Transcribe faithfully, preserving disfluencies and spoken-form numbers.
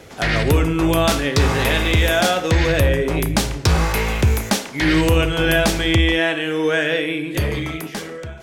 And I wouldn't want it any other way. You wouldn't let me anyway.